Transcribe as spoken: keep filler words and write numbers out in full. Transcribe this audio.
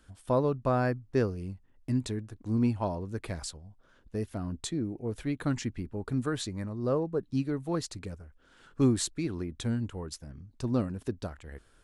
followed by Billy, entered the gloomy hall of the castle. They found two or three country people conversing in a low but eager voice together, who speedily turned towards them to learn if the doctor had